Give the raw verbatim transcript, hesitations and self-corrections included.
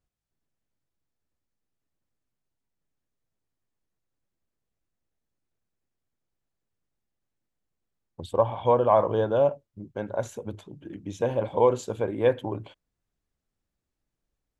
بصراحة حوار العربية ده من أس... بت... بيسهل حوار السفريات